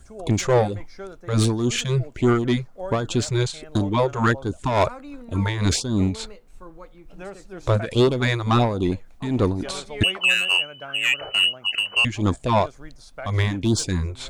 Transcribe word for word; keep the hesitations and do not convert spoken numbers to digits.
control, resolution, purity, righteousness, and well-directed thought a man assumes. By the aid of animality, indolence, fusion of thought, a man descends.